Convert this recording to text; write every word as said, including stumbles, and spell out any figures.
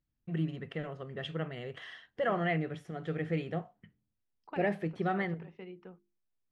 brividi perché non lo so, mi piace pure a me, Neville. Però non è il mio personaggio preferito. Qual è Però il tuo personaggio effettivamente preferito?